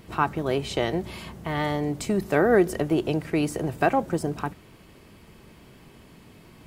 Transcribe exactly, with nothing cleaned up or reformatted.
population and two-thirds of the increase in the federal prison population.